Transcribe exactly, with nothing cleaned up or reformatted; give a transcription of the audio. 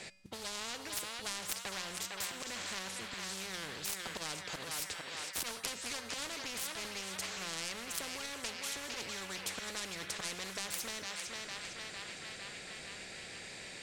blogs last around two and a half years, blog posts. So if you're going to be spending time somewhere, make sure that your return on your time investment